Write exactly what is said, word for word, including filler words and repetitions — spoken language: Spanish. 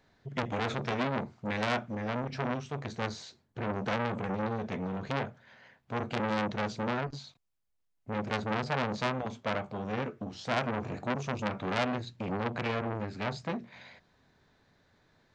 Y por eso te digo, me da, me da mucho gusto que estás preguntando, aprendiendo de tecnología, porque mientras más, mientras más avanzamos para poder usar los recursos naturales y no crear un desgaste,